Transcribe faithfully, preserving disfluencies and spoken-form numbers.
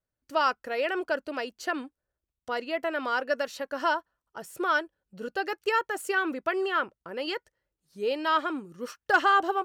त्वक् क्रयणं कर्तुम् ऐच्छम् पर्यटनमार्गदर्शकः अस्मान् द्रुतगत्या तस्यां विपण्याम् अनयत् येनाहं रुष्टः अभवम्।